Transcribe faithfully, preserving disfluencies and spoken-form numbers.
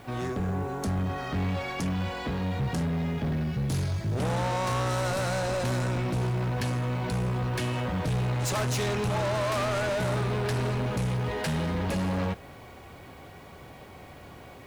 you. Warm, touching warm.